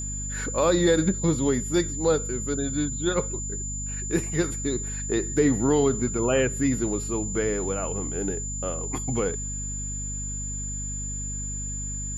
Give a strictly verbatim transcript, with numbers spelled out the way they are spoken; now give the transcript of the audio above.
All you had to do was wait six months and finish this show. Because it, it, they ruined it. The last season was so bad without him in it. Um, but